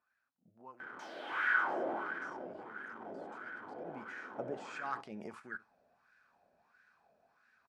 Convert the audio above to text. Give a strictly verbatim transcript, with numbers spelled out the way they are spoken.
what it's going to be a bit shocking if we're